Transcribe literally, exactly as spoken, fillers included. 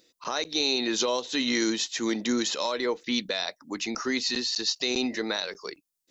High gain is also used to induce audio feedback, which increases sustain dramatically.